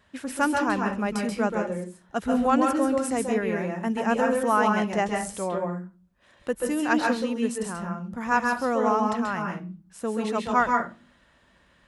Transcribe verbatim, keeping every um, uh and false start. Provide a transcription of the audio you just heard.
for some time with my two brothers, of whom one is going to Siberia and the other flying at death's door. But soon I shall leave this town, perhaps for a long time, so we shall part.